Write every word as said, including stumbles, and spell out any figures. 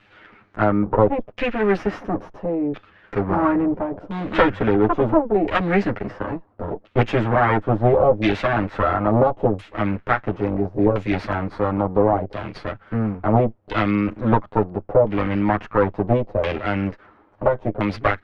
Um, well, people are resistant to wine in bags, aren't they? Totally, which is probably unreasonably so. Which is why it was the obvious answer, and a lot of um, packaging is the obvious answer, not the right answer. Mm. And we um, looked at the problem in much greater detail, and it actually comes back